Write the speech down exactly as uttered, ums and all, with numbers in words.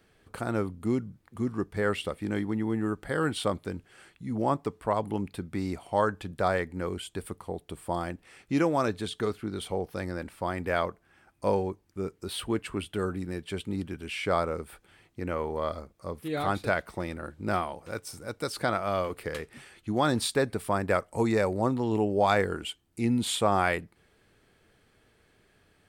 kind of good good repair stuff. You know, when, you, when you're repairing something, you want the problem to be hard to diagnose, difficult to find. You don't want to just go through this whole thing and then find out, oh, the, the switch was dirty and it just needed a shot of, you know, uh, of Deoxys. Contact cleaner. No, that's that, that's kind of, oh, okay. You want instead to find out, oh, yeah, one of the little wires inside